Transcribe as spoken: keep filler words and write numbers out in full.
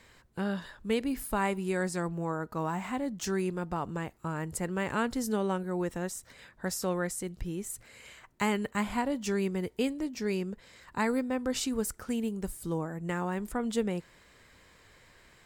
uh, maybe five years or more ago, I had a dream about my aunt, and my aunt is no longer with us. Her soul rests in peace. And I had a dream, and in the dream, I remember she was cleaning the floor. Now, I'm from Jamaica.